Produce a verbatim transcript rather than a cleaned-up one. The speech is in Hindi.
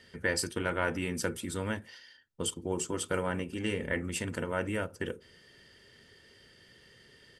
पैसे तो लगा दिए इन सब चीज़ों में, उसको कोर्स वोर्स करवाने के लिए एडमिशन करवा दिया, फिर